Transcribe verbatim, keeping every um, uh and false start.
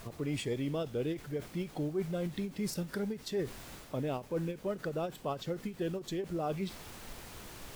આપણી શેરીમાં દરેક વ્યક્તિ કોવિડ નાઇન્ટીનથી સંક્રમિત છે અને આપણને પણ કદાચ પાછળથી તેનો ચેપ લાગી